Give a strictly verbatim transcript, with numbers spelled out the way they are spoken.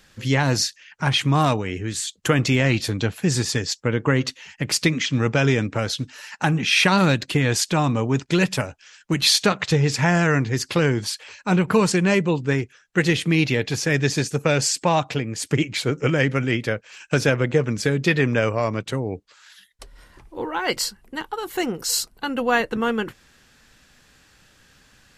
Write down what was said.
Yaz Ashmawi, who's twenty-eight and a physicist, but a great Extinction Rebellion person, and showered Keir Starmer with glitter, which stuck to his hair and his clothes, and of course enabled the British media to say this is the first sparkling speech that the Labour leader has ever given, so it did him no harm at all. All right. Now, other things underway at the moment.